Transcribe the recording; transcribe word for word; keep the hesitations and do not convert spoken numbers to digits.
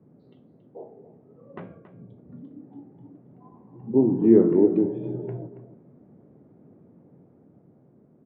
Bom dia, amigos.